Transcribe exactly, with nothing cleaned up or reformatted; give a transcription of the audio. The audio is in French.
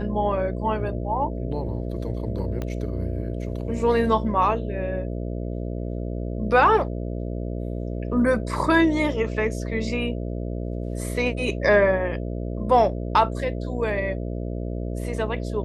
événement, euh, grand événement. Non, non, t'étais en train de dormir, tu t'es réveillé, tu es en train de... Journée normale. euh. Ben, le premier réflexe que j'ai, c'est... euh, bon, après tout, euh, c'est certain que tu